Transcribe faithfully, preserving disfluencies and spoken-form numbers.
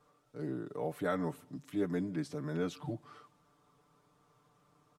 øh, og fjerne nogle flere ventelister, end man ellers kunne.